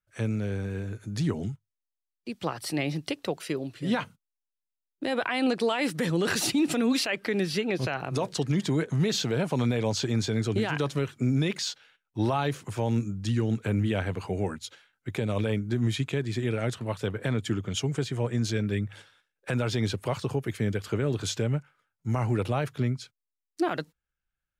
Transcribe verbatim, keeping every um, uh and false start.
En uh, Dion... Die plaatst ineens een TikTok-filmpje. Ja. We hebben eindelijk livebeelden gezien van hoe zij kunnen zingen Want samen. Dat tot nu toe missen we hè, van de Nederlandse inzending. Tot nu ja. toe dat we niks live van Dion en Mia hebben gehoord. We kennen alleen de muziek hè, die ze eerder uitgebracht hebben. En natuurlijk een Songfestival-inzending. En daar zingen ze prachtig op. Ik vind het echt geweldige stemmen. Maar hoe dat live klinkt... Nou, dat